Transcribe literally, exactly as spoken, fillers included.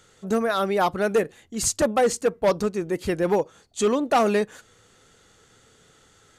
মাধ্যমে আমি আপনাদের স্টেপ বাই স্টেপ পদ্ধতি দেখিয়ে দেব। চলুন তাহলে